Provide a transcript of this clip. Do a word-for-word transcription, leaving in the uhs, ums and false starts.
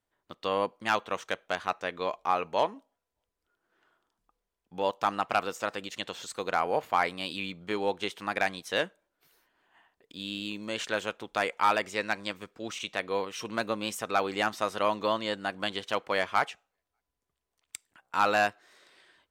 no to miał troszkę pecha tego Albon, bo tam naprawdę strategicznie to wszystko grało fajnie i było gdzieś tu na granicy. I myślę, że tutaj Alex jednak nie wypuści tego siódmego miejsca dla Williamsa z rąk, on jednak będzie chciał pojechać. Ale